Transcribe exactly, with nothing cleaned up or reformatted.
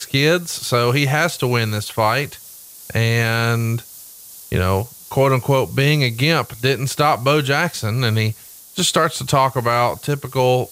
kids, so he has to win this fight. And, you know, quote unquote, being a gimp didn't stop Bo Jackson. And he just starts to talk about typical